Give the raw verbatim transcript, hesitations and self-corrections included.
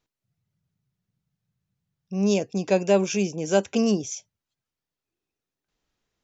нет никогда в жизни заткнись